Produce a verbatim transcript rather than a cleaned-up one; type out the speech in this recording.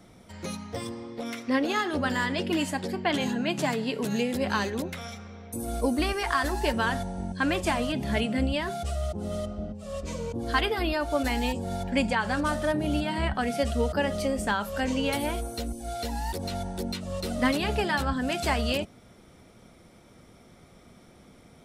धनिया आलू बनाने के लिए सबसे पहले हमें चाहिए उबले हुए आलू। उबले हुए आलू के बाद हमें चाहिए हरी धनिया। हरी धनिया को मैंने थोड़ी ज्यादा मात्रा में लिया है और इसे धोकर अच्छे से साफ कर लिया है। धनिया के अलावा हमें चाहिए